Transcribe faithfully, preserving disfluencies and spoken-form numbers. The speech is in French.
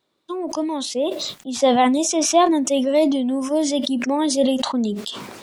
Quand les travaux ont commencé, il s'avère nécessaire d'intégrer de nouveaux équipements électroniques.